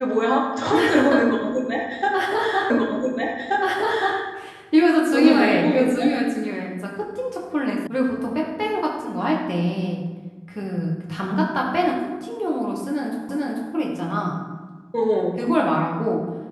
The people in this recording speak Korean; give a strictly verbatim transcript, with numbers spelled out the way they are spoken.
이거 뭐야? 처음 들어보는 거 같은데? 거 같은데? 이것도 중요해. 이거 중요해, 중요해. 진짜 코팅 초콜릿. 우리가 보통 빼빼로 같은 거 할 때 그 담갔다 빼는 코팅용으로 쓰는 쓰는 초콜릿 있잖아. 어. 그걸 말하고